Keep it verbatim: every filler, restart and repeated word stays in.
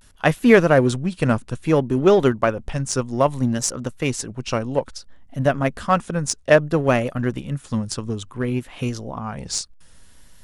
I fear that I was weak enough to feel bewildered by the pensive loveliness of the face at which I looked, and that my confidence ebbed away under the influence of those grave hazel eyes.